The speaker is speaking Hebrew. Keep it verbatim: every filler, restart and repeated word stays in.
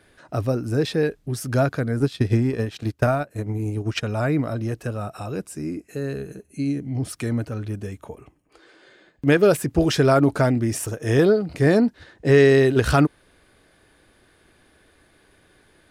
אבל זה שהושגה כאן איזושהי שליטה מירושלים על יתר הארץ, היא, היא מוסכמת על ידי כל. מעבר לסיפור שלנו כאן בישראל, כן, לכאן